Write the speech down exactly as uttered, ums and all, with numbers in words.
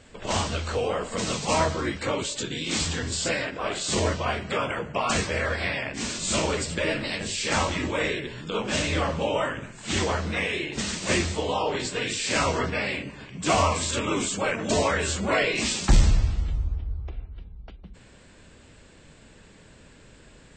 Upon the core, from the Barbary coast to the eastern sand, by sword, by gun, or by bare hand, so it's been and shall be weighed. Though many are born, few are made. Faithful always they shall remain, dogs to loose when war is raged.